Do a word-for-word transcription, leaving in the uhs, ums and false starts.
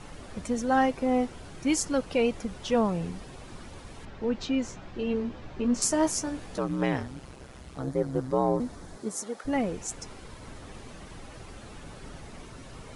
It is like a dislocated joint, which is in incessant torment until the bone is replaced.